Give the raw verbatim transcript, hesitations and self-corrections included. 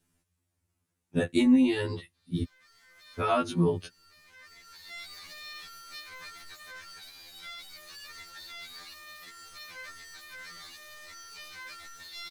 that in the end, God's will.